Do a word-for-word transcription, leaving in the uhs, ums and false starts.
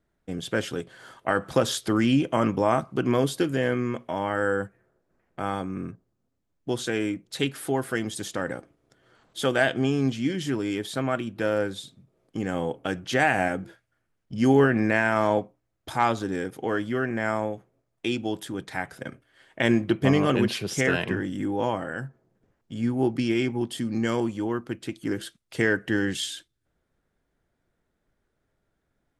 especially, are plus three on block, but most of them are, um, we'll say, take four frames to start up. So that means usually if somebody does, you know, a jab, you're now positive or you're now able to attack them. And depending Oh, on which character interesting. you are, you will be able to know your particular s- character's